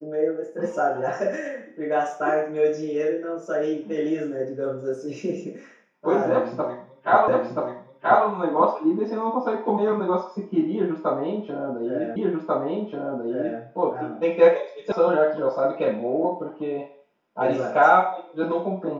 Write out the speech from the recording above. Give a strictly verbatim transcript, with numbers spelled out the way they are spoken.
meio estressado já. Fui gastar meu dinheiro e não sair feliz, né? Digamos assim. Pois ah, é, você tá brincando, né? Você tá brincando no negócio ali, daí você não consegue comer o negócio que você queria justamente, né? Daí, é. queria justamente, né? Daí, é. pô, é. tem que ter aquela explicação já que já sabe que é boa, porque arriscar não compensa.